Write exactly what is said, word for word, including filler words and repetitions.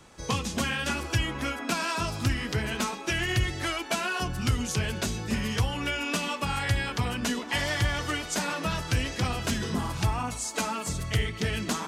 But when I think about leaving, I think about losing the only love I ever knew. Every time I think of you, my heart starts aching. My